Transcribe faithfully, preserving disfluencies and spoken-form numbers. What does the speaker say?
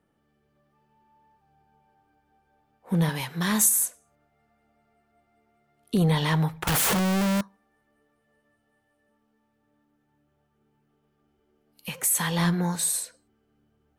Una vez más, inhalamos profundo, exhalamos